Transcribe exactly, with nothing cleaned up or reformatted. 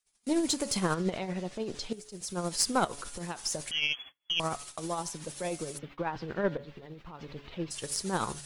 Nearer to the town, the air had a faint taste and smell of smoke, perhaps such or a loss of the fragrance of grass and herbage than any positive taste or smell.